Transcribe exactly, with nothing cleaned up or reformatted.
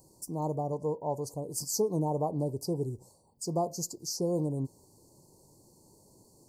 It's not about all, all those kind of, it's certainly not about negativity. It's about just sharing it. And